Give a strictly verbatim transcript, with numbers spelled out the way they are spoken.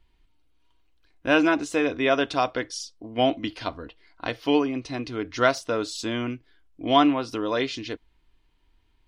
That is not to say that the other topics won't be covered. I fully intend to address those soon. One was the relationship